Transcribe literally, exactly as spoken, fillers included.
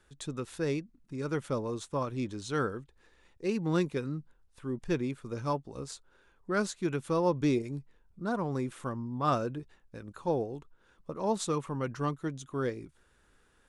to the fate the other fellows thought he deserved, Abe Lincoln, through pity for the helpless, rescued a fellow being not only from mud and cold, but also from a drunkard's grave.